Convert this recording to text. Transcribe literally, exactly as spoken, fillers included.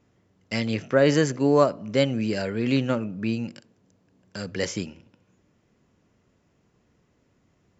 and if prices go up then we are really not being a blessing